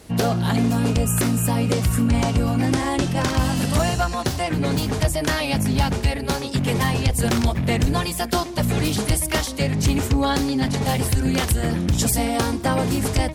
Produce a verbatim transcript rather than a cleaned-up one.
曖昧で繊細で不明瞭な何か。例えば持ってるのに出せないやつ、やってるのにいけないやつ、持ってるのに悟ったふりして透かしてるうちに不安になっちゃったりするやつ。所詮あんたはギフテッド